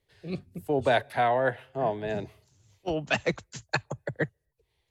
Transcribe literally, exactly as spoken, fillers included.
Fullback power. Oh, man. Fullback power.